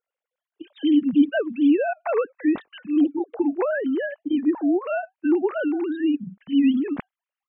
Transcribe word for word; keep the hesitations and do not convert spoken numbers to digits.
ikindi abwira abakristo ni uko kurwanya ibihura n'ubuhanuzi bw'ibinyoma.